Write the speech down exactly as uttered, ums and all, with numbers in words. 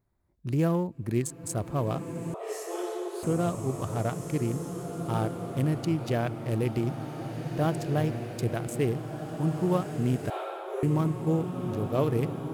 ᱞᱤᱭᱟᱳ ᱜᱨᱤᱥ ᱥᱟᱯᱷᱟᱣᱟᱜ, ᱩᱥᱟᱹᱨᱟ ᱩᱵ ᱦᱟᱨᱟᱜ ᱠᱨᱤᱢ ᱟᱨ energizer L E D torchlight ᱪᱮᱫᱟᱜ ᱥᱮ ᱩᱝᱠᱩᱣᱟᱜ ᱱᱤᱛᱟᱜ ᱯᱚᱨᱤᱢᱟᱱ ᱠᱚ ᱡᱚᱜᱟᱣ ᱨᱮ